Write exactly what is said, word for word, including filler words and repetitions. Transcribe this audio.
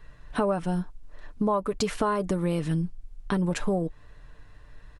However, Margaret defied the raven and would hope